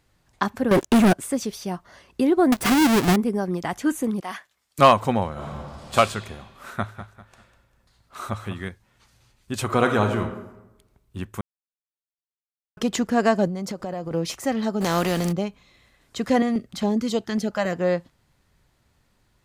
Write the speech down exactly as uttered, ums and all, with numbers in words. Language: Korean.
앞으로 이거 쓰십시오. 일본 장인이 만든 겁니다. 좋습니다. 아, 고마워요. 잘 쓸게요. 이게 이 젓가락이 아주 이쁜. 이렇게 주카가 건넨 젓가락으로 식사를 하고 나오려는데 주카는 저한테 줬던 젓가락을